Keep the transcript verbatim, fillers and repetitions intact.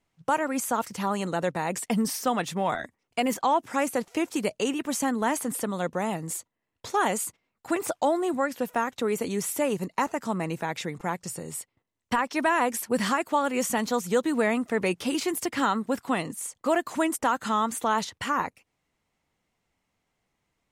buttery soft Italian leather bags, and so much more. And is all priced at fifty to eighty percent less than similar brands. Plus, Quince only works with factories that use safe and ethical manufacturing practices. Pack your bags with high-quality essentials you'll be wearing for vacations to come with Quince. Go to quince.com slash pack